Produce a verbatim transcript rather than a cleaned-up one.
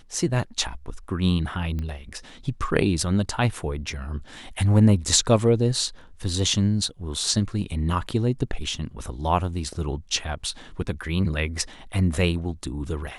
See that chap with green hind legs? He preys on the typhoid germ, and when they discover this, physicians will simply inoculate the patient with a lot of these little chaps with the green legs, and they will do the rest.